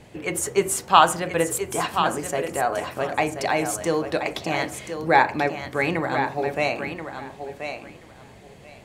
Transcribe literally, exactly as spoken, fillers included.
It's it's positive, but it's, it's definitely positive, psychedelic. It's definitely like I, psychedelic. I still like, do, I can't wrap my brain around the whole thing.